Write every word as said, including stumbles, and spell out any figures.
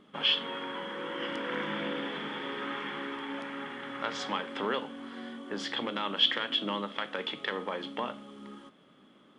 That's my thrill, is coming down the stretch and knowing the fact that I kicked everybody's butt.